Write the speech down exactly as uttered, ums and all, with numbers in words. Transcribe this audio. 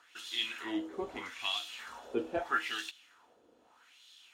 In a cooking pot, the temperature